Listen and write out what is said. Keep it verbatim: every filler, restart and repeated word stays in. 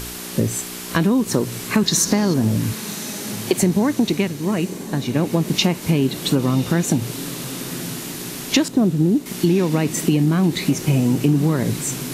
this, and also how to spell the name. It's important to get it right, as you don't want the cheque paid to the wrong person. Just underneath, Leo writes the amount he's paying in words.